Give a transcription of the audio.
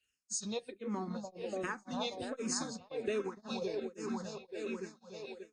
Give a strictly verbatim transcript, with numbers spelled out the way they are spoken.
significant moments happening in places they were either they were they were